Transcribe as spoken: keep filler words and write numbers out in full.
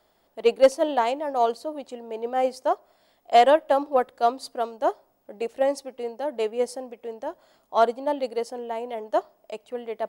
regression line, and also which will minimize the error term what comes from the difference between the deviation between the original regression line and the actual data